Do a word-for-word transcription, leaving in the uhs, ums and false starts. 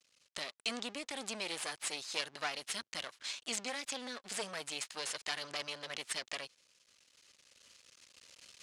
Ингибиторы димеризации хер два рецепторов избирательно взаимодействуя со вторым доменным рецептором